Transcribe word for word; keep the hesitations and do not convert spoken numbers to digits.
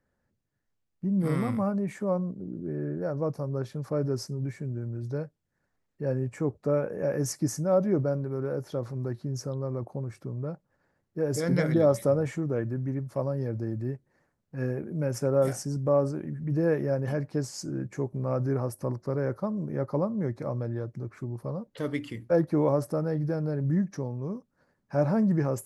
Bilmiyorum ama Hmm. hani şu an e, yani vatandaşın faydasını düşündüğümüzde yani çok da ya eskisini arıyor. Ben de böyle etrafımdaki insanlarla konuştuğumda ya Ben de eskiden bir öyle hastane düşünüyorum. şuradaydı, biri falan yerdeydi. E, mesela Ya, siz bazı bir de yani herkes e, çok nadir hastalıklara yakan, yakalanmıyor ki ameliyatlık şu bu falan. tabii ki. Belki o hastaneye gidenlerin büyük çoğunluğu herhangi bir